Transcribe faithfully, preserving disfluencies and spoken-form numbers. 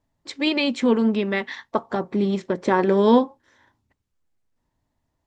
कुछ भी नहीं छोड़ूंगी मैं। पक्का, प्लीज बचा लो।